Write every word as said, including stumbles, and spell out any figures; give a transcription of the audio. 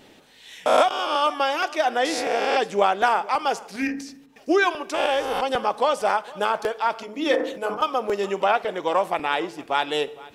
Kama mama yake anaishi katika juala ama street, huyo mtoto hawezi kufanya makosa na akimbie na mama mwenye nyumba yake ni ghorofa na aishi pale.